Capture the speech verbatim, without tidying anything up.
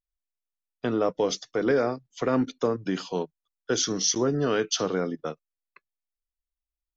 En la post-pelea, Frampton dijo: "Es un sueño hecho realidad".